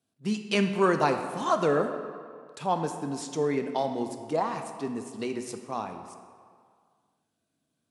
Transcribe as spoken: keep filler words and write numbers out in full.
The emperor thy father? Thomas the Nestorian almost gasped in this latest surprise.